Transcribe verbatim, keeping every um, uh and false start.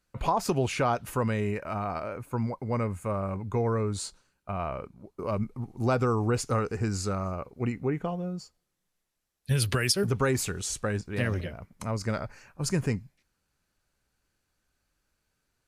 a possible shot from a uh, from one of uh, Goro's uh, um, leather wrist, uh, his uh, what do you what do you call those? His bracer, the bracers. Brace, yeah, there we yeah. go. I was gonna I was gonna think